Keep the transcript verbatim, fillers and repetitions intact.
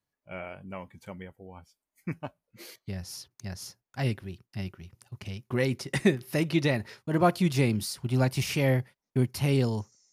uh, no one can tell me otherwise. Yes, yes, I agree. I agree. Okay, great. Thank you, Dan. What about you, James? Would you like to share your tale